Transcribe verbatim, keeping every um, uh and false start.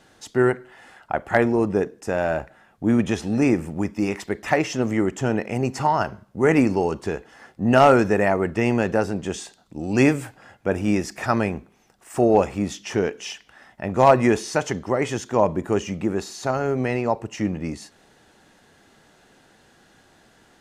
Spirit, I pray, Lord, that uh, we would just live with the expectation of your return at any time. Ready, Lord, to know that our Redeemer doesn't just live, but he is coming for his church. And God, you're such a gracious God because you give us so many opportunities